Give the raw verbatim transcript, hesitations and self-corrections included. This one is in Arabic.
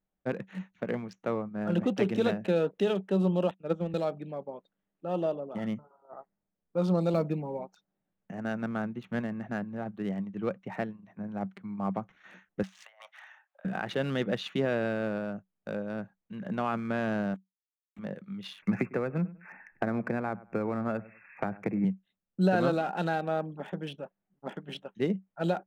فرق فرق مستوى ما أنا كنت محتاج قُلت لك إن قُلت لك كذا مرّة إحنا لازمًا نلعب game مع بعض، لا، لا، لا، لأ، يعني إحنا لازمًا نلعب game مع بعض. أنا أنا ما عنديش مانع إن إحنا نلعب د يعني دلوقتي حالًا إن إحنا نلعب game مع بعض، بس يعني عشان ما يبقاش فيها آآ ن نوعًا ما م مش ما فيش توازن، أنا ممكن ألعب وأنا ناقص عسكريين، لا، لا، تمام؟ لأ، أنا أنا ما باحبش ده، ما باحبش ده. ليه؟ أ لأ.